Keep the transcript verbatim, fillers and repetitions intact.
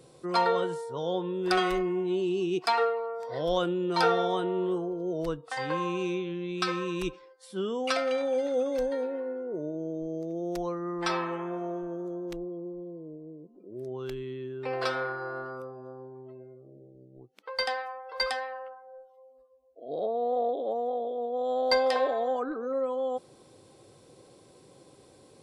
そめに花の散りそう